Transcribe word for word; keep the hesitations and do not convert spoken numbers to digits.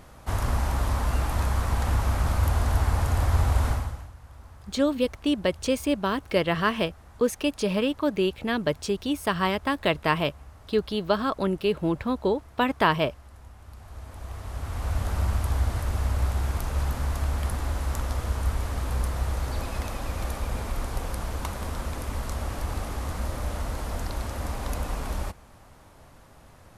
जो व्यक्ति बच्चे से बात कर रहा है, उसके चेहरे को देखना बच्चे की सहायता करता है, क्योंकि वह उनके होठों को पढ़ता है।